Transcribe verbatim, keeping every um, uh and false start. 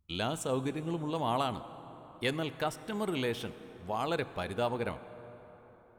എല്ലാ സൗകര്യങ്ങളുമുള്ള മാളാണ്, എന്നാൽ customer relation വളരെ പരിതാപകരമാണ്.